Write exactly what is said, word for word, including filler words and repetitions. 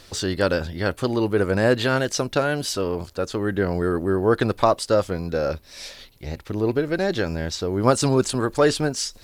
So you gotta you gotta put a little bit of an edge on it sometimes. So that's what we're doing. We were we were working the pop stuff, and uh, you had to put a little bit of an edge on there. So we went some with some replacements.